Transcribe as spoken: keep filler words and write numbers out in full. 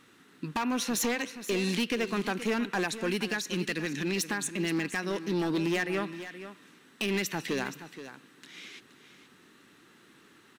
Vamos a ser el dique de contención a las políticas intervencionistas en el mercado inmobiliario en esta ciudad.